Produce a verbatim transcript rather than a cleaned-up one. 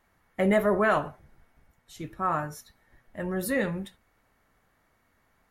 I never will." She paused, and resumed.